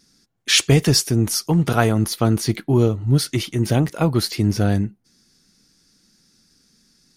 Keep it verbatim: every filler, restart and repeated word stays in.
Spätestens um dreiundzwanzig Uhr muss ich in Sankt Augustin sein.